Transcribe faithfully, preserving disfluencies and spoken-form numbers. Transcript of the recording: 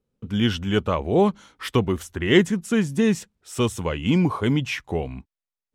лишь для того, чтобы встретиться здесь со своим хомячком.